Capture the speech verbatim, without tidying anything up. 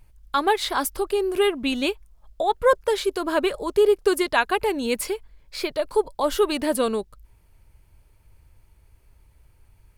আমার স্বাস্থ্যকেন্দ্রের বিলে অপ্রত্যাশিতভাবে অতিরিক্ত যে টাকাটা নিয়েছে সেটা খুব অসুবিধাজনক।